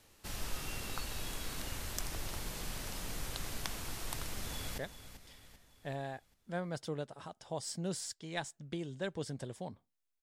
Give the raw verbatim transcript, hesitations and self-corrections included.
Okay. Eh, vem är mest troligt att ha snuskigast bilder på sin telefon?